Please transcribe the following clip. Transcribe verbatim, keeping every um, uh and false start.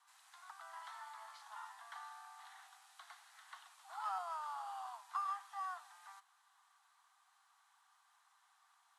Whoa! Awesome!